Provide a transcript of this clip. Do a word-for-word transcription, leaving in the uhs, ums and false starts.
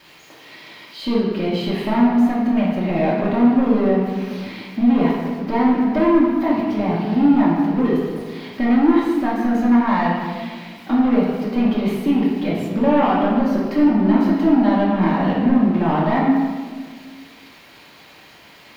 tjugo till tjugofem centimeter hög, och den blir ju, ni vet, den, den verkligen länsvis. Den är nästan som såna här, om du vet, du tänker silkesblad, de är så tunna, så tunna de här munbladen.